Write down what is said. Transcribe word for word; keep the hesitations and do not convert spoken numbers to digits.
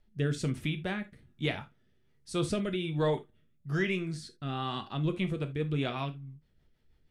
there's some feedback. Yeah. So somebody wrote, greetings, uh, I'm looking for the bibliog...